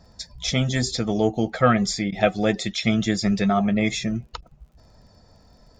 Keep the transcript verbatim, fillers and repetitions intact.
Changes to the local currency have led to changes in denomination.